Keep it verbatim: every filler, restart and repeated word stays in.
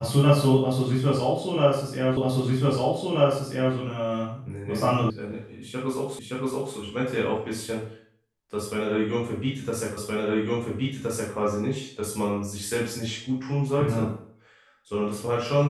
Hast du das so, hast du, siehst du das auch so, oder ist es eher so, hast du, siehst du das auch so, oder ist es eher so eine, Ne, was ne, anderes? äh, ich habe das auch ich habe das auch so. Ich meinte ja auch ein bisschen, dass meine Religion verbietet das ja dass meine Religion verbietet das ja quasi nicht, dass man sich selbst nicht gut tun sollte, Mhm. sondern dass man halt schon